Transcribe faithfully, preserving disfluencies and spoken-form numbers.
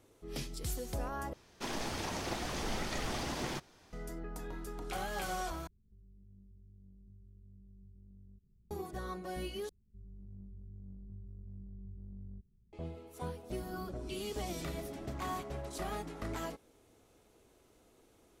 Just the thought. Oh. Moved on, but you for you, even if I tried, I